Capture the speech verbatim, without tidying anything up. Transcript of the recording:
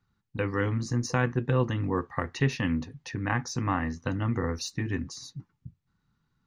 The rooms inside the building were partitioned to maximize the number of students.